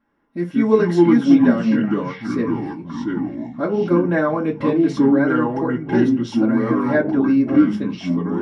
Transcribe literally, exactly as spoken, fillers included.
If you will excuse me, Doctor, said he, I will go now and attend to some rather important business that I have had to leave unfinished.